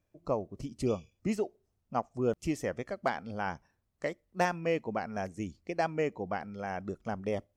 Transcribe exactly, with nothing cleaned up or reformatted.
nhu cầu của thị trường. Ví dụ Ngọc vừa chia sẻ với các bạn là cái đam mê của bạn là gì? Cái đam mê của bạn là được làm đẹp,